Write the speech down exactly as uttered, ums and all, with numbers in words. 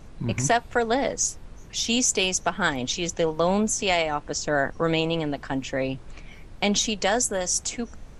mm-hmm. except for Liz. She stays behind. She's the lone C I A officer remaining in the country. And she does this to